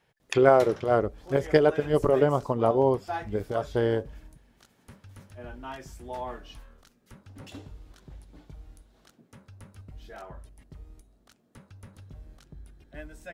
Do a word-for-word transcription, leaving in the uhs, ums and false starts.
Claro, claro. Es que él ha tenido problemas con la voz desde hace... and a nice large shower. And the second